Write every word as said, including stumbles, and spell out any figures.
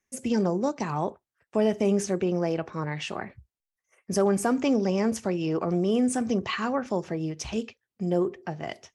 be on the lookout for the things that are being laid upon our shore. And so when something lands for you or means something powerful for you, take note of it.